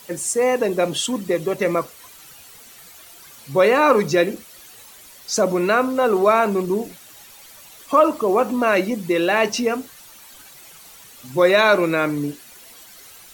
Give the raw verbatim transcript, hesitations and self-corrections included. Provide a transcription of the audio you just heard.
seeɗa ngam sudde dote makko. Boyaaru jali sabu namnal waandu ndu holko watma yidde laaciyam? Boyaaru namni